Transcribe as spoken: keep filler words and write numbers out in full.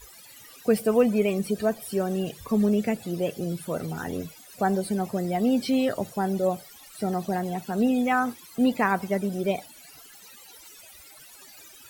Questo vuol dire in situazioni comunicative informali, quando sono con gli amici o quando sono con la mia famiglia, mi capita di dire